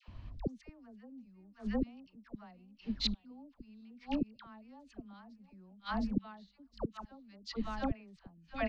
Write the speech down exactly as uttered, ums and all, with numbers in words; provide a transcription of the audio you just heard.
ਉਸੇ ਵਜ਼ਨ ਦਿਓ। ਮੈਂ ਇੱਕ ਵਾਰੀ ਇੱਕ ਸ਼ਲੋਕ ਵੀ ਲਿਖ ਕੇ ਆਰੀਆ ਸਮਾਜ ਦਿਓ ਅੱਜ ਵਾਰਸ਼ਿਕ ਉਤਸਵ ਵਿੱਚ ਪੜ੍ਹੇ ਸਨ।